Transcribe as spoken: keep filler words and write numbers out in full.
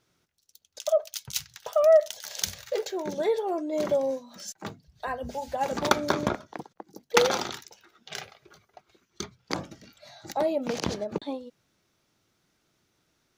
parts into little noodles. Bada boo, bada boo. I am making them.